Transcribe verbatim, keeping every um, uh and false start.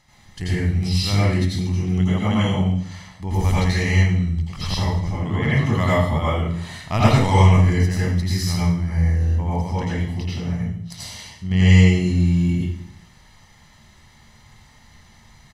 מושלל בעיצומו וגם היום בהופעתיהם, עכשיו כבר אין כל כך, אבל עד הקורונה בעצם טיסלאם בהופעות האיכות שלהם.